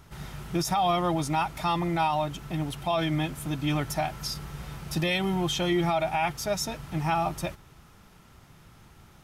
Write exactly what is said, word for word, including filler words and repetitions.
This, however, was not common knowledge, and it was probably meant for the dealer techs. Today we will show you how to access it and how to